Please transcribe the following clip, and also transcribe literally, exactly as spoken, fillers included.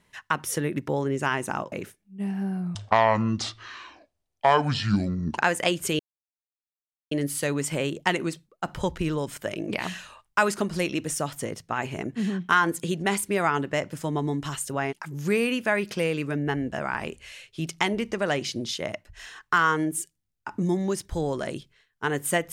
absolutely bawling his eyes out. No. And I was young. I was eighteen and so was he. And it was a puppy love thing. Yeah. I was completely besotted by him. Mm-hmm. And he'd messed me around a bit before my mum passed away. I really very clearly remember, right, he'd ended the relationship and mum was poorly and had said